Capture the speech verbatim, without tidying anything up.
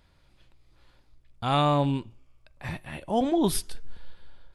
Um, I, I almost,